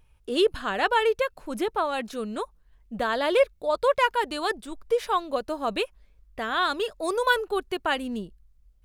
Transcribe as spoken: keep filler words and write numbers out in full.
এই ভাড়া বাড়িটা খুঁজে পাওয়ার জন্য দালালির কত টাকা দেওয়া যুক্তিসঙ্গত হবে তা আমি অনুমান করতে পারিনি!